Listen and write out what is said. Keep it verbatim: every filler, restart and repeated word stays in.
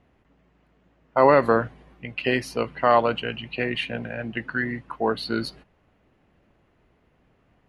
However, in case of college education and degree courses,